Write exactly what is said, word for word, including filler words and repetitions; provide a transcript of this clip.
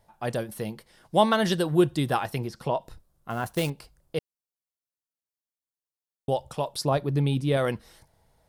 I don't think. One manager that would do that, I think, is Klopp. And I think if what Klopp's like with the media, and